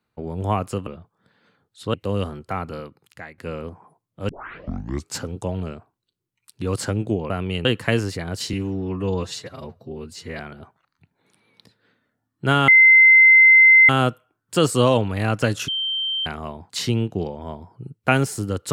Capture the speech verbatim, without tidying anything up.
文化这个，所以都有很大的改革，而成功了，有成果上面，所以开始想要欺负弱小国家了。那那这时候我们要再去看哦，清国哦，当时的